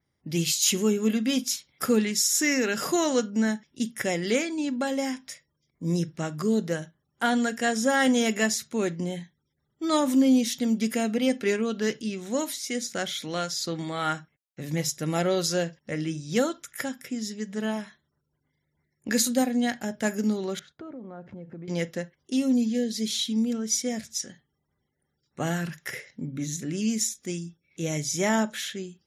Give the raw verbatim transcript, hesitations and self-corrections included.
Да из чего его любить, коли сыро, холодно и колени болят? Не погода, а наказание Господне. Но в нынешнем декабре природа и вовсе сошла с ума. Вместо мороза льет, как из ведра. Государыня отогнула штору на окне кабинета, и у нее защемило сердце. Парк безлистый и озябший,